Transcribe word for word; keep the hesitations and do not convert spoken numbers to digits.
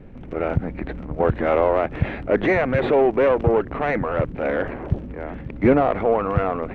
but I think it's going to work out all right. Uh, Jim, this old bellboard Kramer up there, yeah. You're not hoeing around with